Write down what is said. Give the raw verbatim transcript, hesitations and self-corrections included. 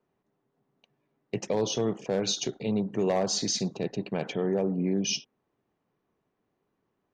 It also refers to any glossy synthetic material used